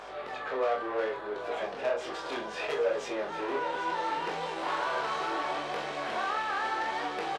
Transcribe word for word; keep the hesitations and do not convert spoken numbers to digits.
To collaborate with the fantastic students here at I C M T.